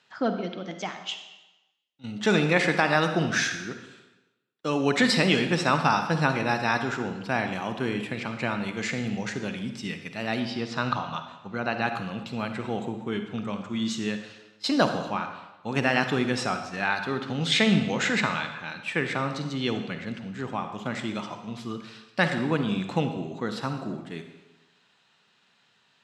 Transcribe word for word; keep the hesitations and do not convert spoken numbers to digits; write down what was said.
特别多的价值。嗯，这个应该是大家的共识。呃，我之前有一个想法分享给大家，就是我们在聊对券商这样的一个生意模式的理解，给大家一些参考嘛。我不知道大家可能听完之后会不会碰撞出一些新的火花。我给大家做一个小结啊，就是从生意模式上来看，券商经纪业务本身同质化，不算是一个好公司。但是如果你控股或者参股这个